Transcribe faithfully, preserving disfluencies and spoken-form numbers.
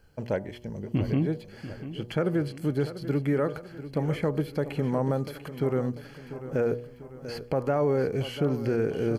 Tak, jeśli mogę mhm. powiedzieć, że czerwiec dwudziesty drugi rok to musiał być taki moment, w którym e, spadały szyldy